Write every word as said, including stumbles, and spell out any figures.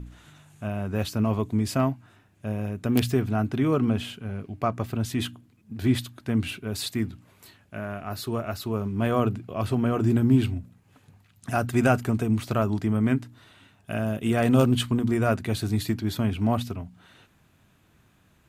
uh, desta nova Comissão. Uh, também esteve na anterior, mas uh, o Papa Francisco, visto que temos assistido uh, à, sua, à sua maior, ao seu maior dinamismo, à atividade que ele tem mostrado ultimamente, uh, e à enorme disponibilidade que estas instituições mostram